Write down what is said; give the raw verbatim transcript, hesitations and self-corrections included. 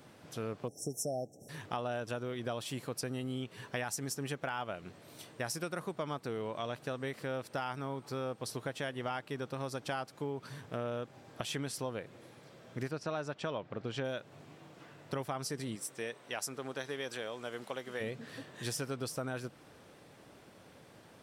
pod třicet, ale řadu i dalších ocenění a já si myslím, že právem. Já si to trochu pamatuju, ale chtěl bych vtáhnout posluchače a diváky do toho začátku vašimi slovy. Kdy to celé začalo, protože troufám si říct, já jsem tomu tehdy věřil, nevím kolik vy, že se to dostane až do